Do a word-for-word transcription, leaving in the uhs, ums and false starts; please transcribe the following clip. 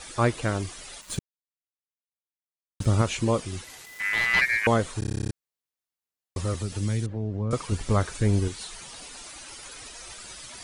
I can. To Hashmati, wife her, but the maid of all work with black fingers.